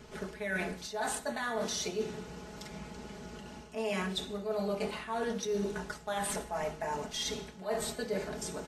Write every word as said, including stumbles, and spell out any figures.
preparing just the balance sheet, and we're going to look at how to do a classified balance sheet. What's the difference with